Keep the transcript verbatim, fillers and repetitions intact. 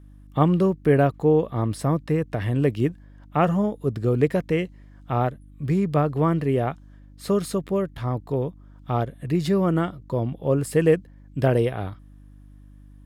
ᱟᱢ ᱫᱚ ᱯᱮᱲᱟ ᱠᱚ ᱟᱢ ᱥᱟᱣᱛᱮ ᱛᱟᱦᱮᱱ ᱞᱟᱹᱜᱤᱫ ᱟᱨᱦᱚᱸ ᱩᱫᱜᱟᱹᱣ ᱞᱮᱠᱟᱛᱮ ᱟᱨ ᱵᱤ ᱵᱟᱜᱽᱣᱟᱱ ᱨᱮᱭᱟᱜ ᱥᱳᱨᱥᱳᱯᱚᱨ ᱴᱷᱟᱣ ᱠᱚ ᱟᱨ ᱨᱤᱡᱷᱟᱹᱣ ᱟᱱᱟᱜ ᱠᱚᱢ ᱚᱞ ᱥᱮᱞᱮᱫ ᱫᱟᱲᱮᱭᱟᱜᱼᱟ ᱾